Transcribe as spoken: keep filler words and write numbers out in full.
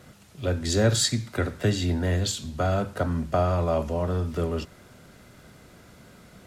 L'exèrcit cartaginès va acampar a la vora de les